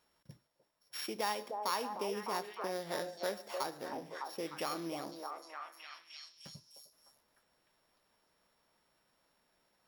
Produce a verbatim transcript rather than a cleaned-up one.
She died five days after her first husband, Sir John Mills.